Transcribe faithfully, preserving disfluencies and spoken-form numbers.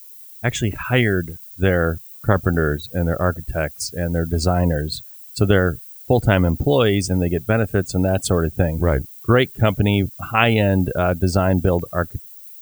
actually hired their carpenters and their architects and their designers. So they're full-time employees and they get benefits and that sort of thing. Right. Great company, high-end uh, design build archi-